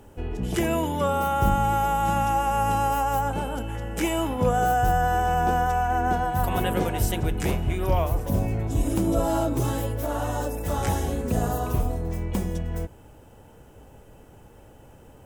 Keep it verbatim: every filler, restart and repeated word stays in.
You are, you are. Come on, everybody, sing with me. You are. You are my